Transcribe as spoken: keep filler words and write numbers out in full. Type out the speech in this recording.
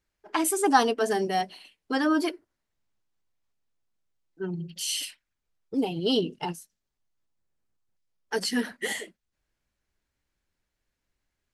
ऐसे से गाने पसंद है, मतलब मुझे। हम्म, नहीं ऐसा। अच्छा।